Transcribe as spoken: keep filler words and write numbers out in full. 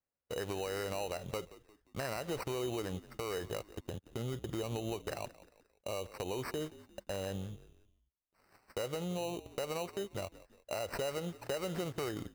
everywhere and all that. But man, I just really would encourage us to continue to be on the lookout of Seleucus and seven, seven Oaks? No, uh, seven, sevens and threes.